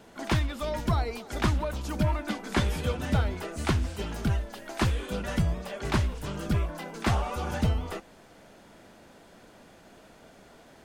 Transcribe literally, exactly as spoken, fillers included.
Everything is alright to do what you wanna do, cause it's your night.